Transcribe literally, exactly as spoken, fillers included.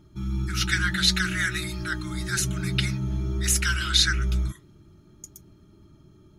Euskara kaskarrean egindako idazkunekin ez gara haserretuko.